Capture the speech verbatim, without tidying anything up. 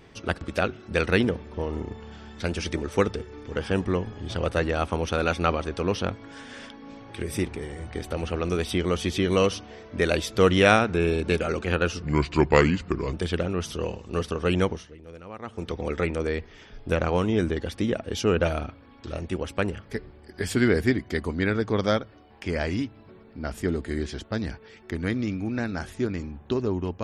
La capital del reino, con Sancho séptimo el Fuerte, por ejemplo, y esa batalla famosa de las Navas de Tolosa. Quiero decir que, que estamos hablando de siglos y siglos de la historia de, de lo que ahora es nuestro país, pero antes era nuestro nuestro reino, pues el reino de Navarra, junto con el reino de, de Aragón y el de Castilla. Eso era la antigua España. Que, eso te iba a decir, que conviene recordar que ahí nació lo que hoy es España, que no hay ninguna nación en toda Europa